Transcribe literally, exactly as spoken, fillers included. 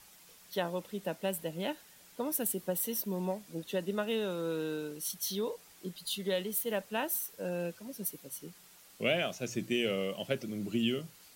qui a repris ta place derrière. Comment ça s'est passé ce moment? Donc tu as démarré euh, C T O et puis tu lui as laissé la place. Euh, comment ça s'est passé? Ouais, alors ça c'était euh, en fait donc Brieux.